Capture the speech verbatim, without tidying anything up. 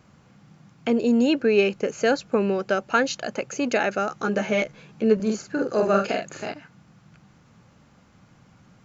An inebriated sales promoter punched a taxi driver on the head in a dispute over cab fare.